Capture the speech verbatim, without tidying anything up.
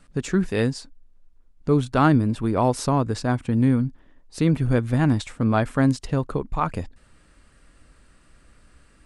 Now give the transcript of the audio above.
The truth is, those diamonds we all saw this afternoon seem to have vanished from my friend's tailcoat pocket.